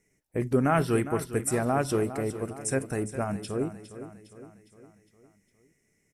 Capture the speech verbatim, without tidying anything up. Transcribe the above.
Eldonaĵoj por specialaĵoj kaj por certaj branĉoj.